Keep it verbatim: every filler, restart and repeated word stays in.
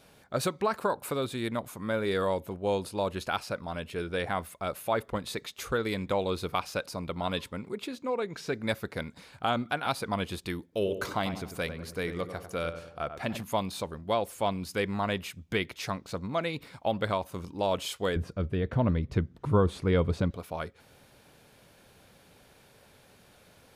Uh, so BlackRock, for those of you not familiar, are the world's largest asset manager. They have uh, five point six trillion dollars of assets under management, which is not insignificant. Um, and asset managers do all, all kinds, kinds of things. things. They, they look, look after uh, pension funds, sovereign wealth funds. They manage big chunks of money on behalf of large swathes of the economy, to grossly oversimplify.